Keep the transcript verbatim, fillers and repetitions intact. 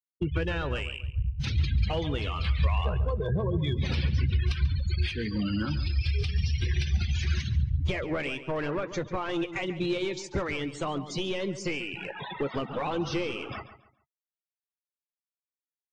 Finale. Only on Frog. What the hell are you? Sure you want to know? Get ready for an electrifying N B A experience on T N T with LeBron James.